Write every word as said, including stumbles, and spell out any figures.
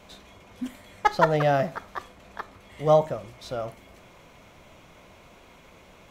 something I welcome. So.